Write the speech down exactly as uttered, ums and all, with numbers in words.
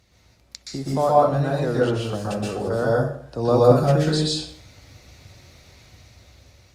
He fought, he fought many theaters of French warfare, the Low Countries,